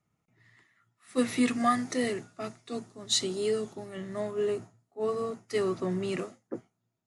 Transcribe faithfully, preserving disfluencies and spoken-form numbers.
Fue firmante del pacto conseguido con el noble godo Teodomiro.